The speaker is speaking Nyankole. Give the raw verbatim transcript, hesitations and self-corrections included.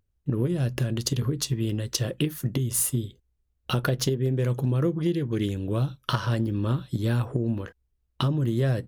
niwe yatandikireho ekibiina kya F D C akakyebembera kumara obwire buringwa ahanyuma yahumura. Amuriat